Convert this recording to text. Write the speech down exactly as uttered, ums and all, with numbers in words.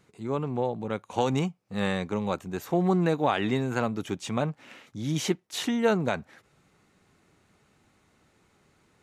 이거는 뭐 뭐랄까 건의 예, 그런 것 같은데 소문 내고 알리는 사람도 좋지만 이십칠 년간